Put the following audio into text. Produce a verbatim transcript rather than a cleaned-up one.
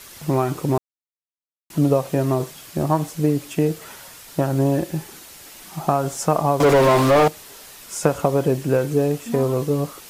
onlayn komandalar, Müdafiə Nazirliyi, hamısı deyib ki, yəni hadisə haber olanlar sizə xəbər ediləcək, şey olacaq.